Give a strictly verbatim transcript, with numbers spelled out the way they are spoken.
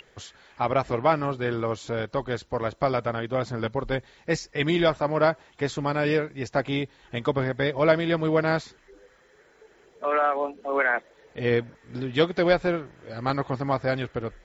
abrazos vanos, de los eh, toques por la espalda tan habituales en el deporte, es Emilio Alzamora, que es su manager y está aquí en Cope G P. Hola Emilio, muy buenas. Hola, muy buenas. Eh, yo te voy a hacer, además nos conocemos hace años, pero